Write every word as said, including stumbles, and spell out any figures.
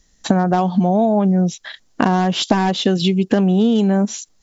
relacionada a hormônios, as taxas de vitaminas.